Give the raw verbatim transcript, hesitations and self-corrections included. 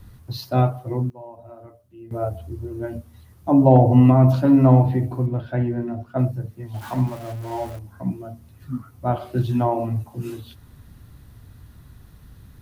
Astaghfirullah Rabbi wa atubu ilayh. Allahumma adkhilna fi kulli khayrin adkhalta fi Muhammad wa ala Muhammad wa akhrijna min kulli